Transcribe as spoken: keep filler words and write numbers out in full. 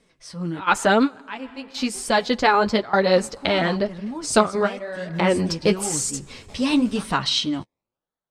So awesome. I think she's such a talented artist and songwriter, and it's pieni di fascino.